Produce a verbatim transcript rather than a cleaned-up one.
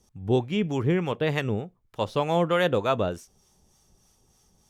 বগী বুঢ়ীৰ মতে হেনো ফচঙৰ দৰে দগাবাজ